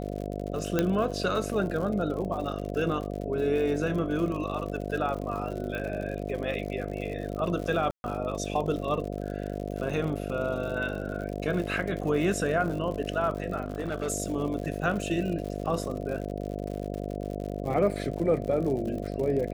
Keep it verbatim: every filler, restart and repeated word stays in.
اصل الماتش اصلا كمان ملعوب على ارضنا، وزي ما بيقولوا الارض بتلعب مع الجماهير، يعني الارض بتلعب مع اصحاب الارض، فاهم؟ فكانت حاجه كويسه يعني ان هو بيتلعب هنا عندنا، بس ما, ما تفهمش ايه اللي حصل ده. معرفش كولر بقاله شويه